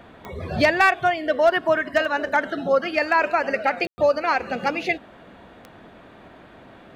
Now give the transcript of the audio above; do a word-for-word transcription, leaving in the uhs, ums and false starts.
எல்லாருக்கும் இந்த போதைப் பொருட்கள் வந்து கடத்தும் போது எல்லாருக்கும் அதில் கட்டிங் போகுதுன்னு அர்த்தம். கமிஷன்